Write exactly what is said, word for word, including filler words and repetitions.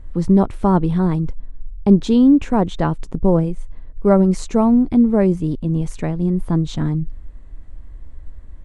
was not far behind, and Jean trudged after the boys, growing strong and rosy in the Australian sunshine.